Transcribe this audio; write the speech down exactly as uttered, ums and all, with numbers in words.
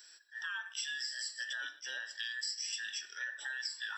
Jesus, the